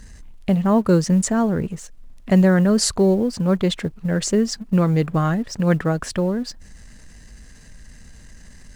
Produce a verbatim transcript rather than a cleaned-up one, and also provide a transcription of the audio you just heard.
and it all goes in salaries. And there are no schools, nor district nurses, nor midwives, nor drugstores.